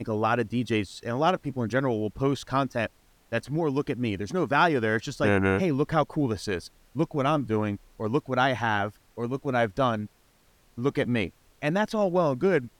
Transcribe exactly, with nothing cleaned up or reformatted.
think a lot of D Js and a lot of people in general will post content that's more look at me. There's no value there. It's just like, mm-hmm. hey, look how cool this is. Look what I'm doing, or look what I have, or look what I've done. Look at me. And that's all well and good,